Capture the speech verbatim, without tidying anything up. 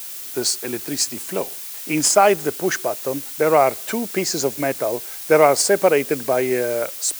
this electricity flow. Inside the push button, there are two pieces of metal that are separated by a